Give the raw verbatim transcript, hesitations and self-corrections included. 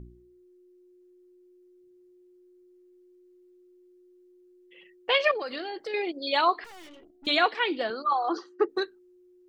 但是我觉得就是也要看也要看人了。